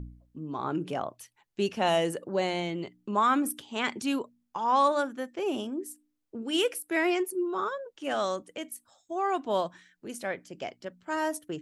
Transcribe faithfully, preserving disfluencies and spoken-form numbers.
mom guilt, because when moms can't do all of the things, we experience mom guilt. It's horrible. We start to get depressed. We